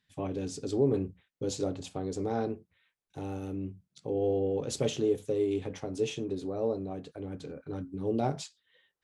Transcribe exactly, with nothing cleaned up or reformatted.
as, as a woman versus identifying as a man, um, or especially if they had transitioned as well and I'd, and I'd, and I'd known that.